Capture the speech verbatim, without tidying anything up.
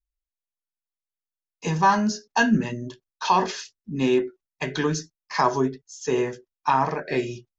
Evans yn mynd corff neb eglwys cafwyd sef ar ei